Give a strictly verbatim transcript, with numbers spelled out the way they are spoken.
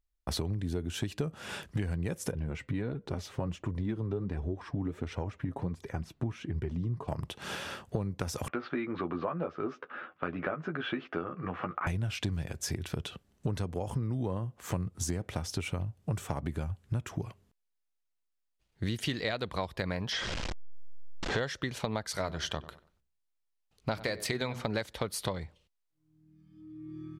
dieser Geschichte. Wir hören jetzt ein Hörspiel, das von Studierenden der Hochschule für Schauspielkunst Ernst Busch in Berlin kommt. Und das auch deswegen so besonders ist, weil die ganze Geschichte nur von einer Stimme erzählt wird. Unterbrochen nur von sehr plastischer und farbiger Natur. Wie viel Erde braucht der Mensch? Hörspiel von Max Radestock. Nach der Erzählung von Lew Tolstoi.